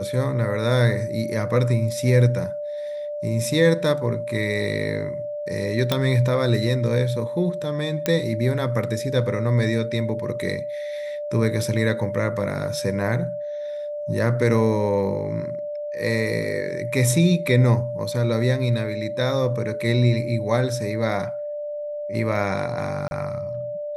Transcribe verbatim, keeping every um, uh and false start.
situación, la verdad, es- y, y aparte incierta, incierta porque eh, yo también estaba leyendo eso justamente y vi una partecita, pero no me dio tiempo porque tuve que salir a comprar para cenar. Ya, pero mm, eh, que sí, que no. O sea, lo habían inhabilitado, pero que él i- igual se iba, iba a,